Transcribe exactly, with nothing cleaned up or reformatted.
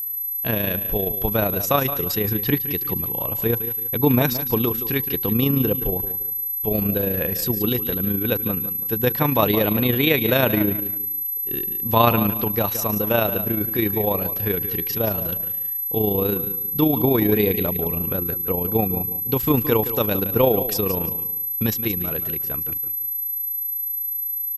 eh, på, på vädersajter och se hur trycket kommer vara. För jag, jag går mest på lufttrycket och mindre på, på om det är soligt eller mulet. Men det, det kan variera, men i regel är det ju varmt och gassande väder brukar ju vara ett högtrycksväder. Och då går ju regelabborren väldigt bra igång. Och då funkar det ofta väldigt bra också då, med spinnare till exempel.